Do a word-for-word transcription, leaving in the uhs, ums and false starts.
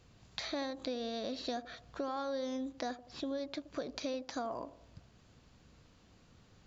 Teddy is drawing the sweet potato.